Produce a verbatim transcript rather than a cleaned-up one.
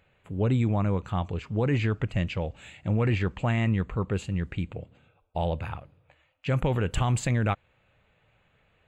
What do you want to accomplish? What is your potential? And what is your plan, your purpose, and your people all about? Jump over to tom singer dot com.